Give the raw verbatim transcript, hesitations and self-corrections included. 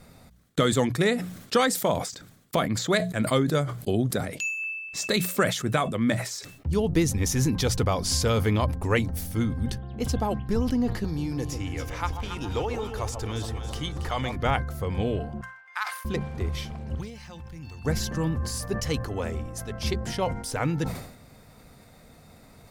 Goes on clear, dries fast, fighting sweat and odour all day. Stay fresh without the mess. Your business isn't just about serving up great food. It's about building a community of happy, loyal customers who keep coming back for more. At Flipdish, we're helping the restaurants, the takeaways, the chip shops and the...